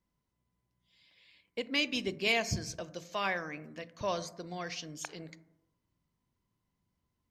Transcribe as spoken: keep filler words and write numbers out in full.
It may be the gases of the firing that caused the Martians' in